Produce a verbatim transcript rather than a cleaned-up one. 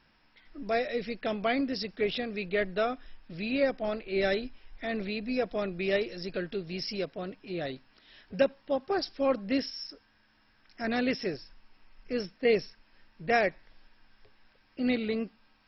By if we combine this equation, we get the V A upon A I and V B upon B I is equal to V C upon A I. The purpose for this analysis is this, that in a link